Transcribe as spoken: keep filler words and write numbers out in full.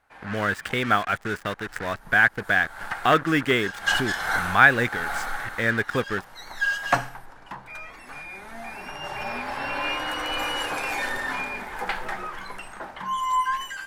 Morris came out after the Celtics lost back-to-back ugly games to my Lakers and the Clippers.